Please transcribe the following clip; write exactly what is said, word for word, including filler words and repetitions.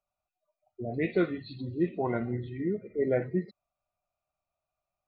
La méthode utilisée pour la mesure est la désillusion.